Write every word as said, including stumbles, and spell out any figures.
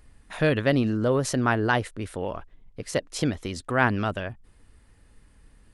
heard of any Lois in my life before, except Timothy's grandmother.